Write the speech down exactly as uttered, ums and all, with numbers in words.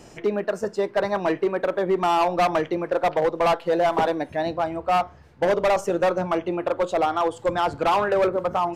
Multimeter से check करेंगे, multimeter पे भी मैं आऊंगा। मल्टीमीटर का बहुत बड़ा खेल है हमारे मैकेनिक भाइयों का, बहुत बड़ा सिरदर्द है मल्टीमीटर को चलाना, उसको मैं आज ग्राउंड लेवल पे बताऊंगा।